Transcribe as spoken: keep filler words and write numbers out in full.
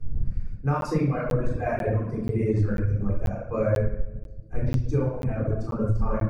Not saying my art is bad, I don't think it is or anything like that, but I just don't have a ton of time